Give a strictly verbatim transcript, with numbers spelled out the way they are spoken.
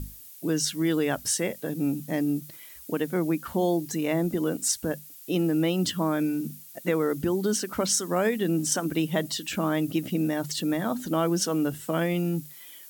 was really upset and, and whatever. We called the ambulance, but in the meantime, there were builders across the road and somebody had to try and give him mouth to mouth. And I was on the phone